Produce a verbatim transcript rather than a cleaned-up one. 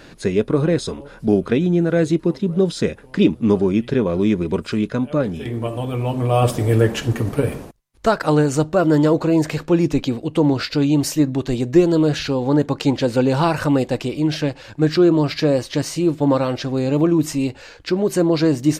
Це є прогресом, бо Україні наразі потрібно все, крім нової тривалої виборчої кампанії. Так, але запевнення українських політиків у тому, що їм слід бути єдиними, що вони покінчать з олігархами і таке інше, ми чуємо ще з часів помаранчевої революції. Чому це може здійснити